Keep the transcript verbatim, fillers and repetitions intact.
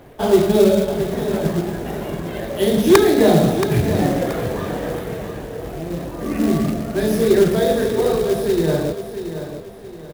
They could. And chewing gum. Let's see, her favorite quote, let's see, uh,